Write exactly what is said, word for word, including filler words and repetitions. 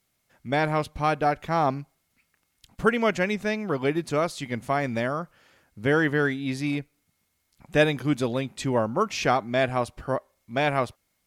madhouse pod dot com. Pretty much anything related to us you can find there. Very, very easy. That includes a link to our merch shop, Madhouse Pro, Madhouse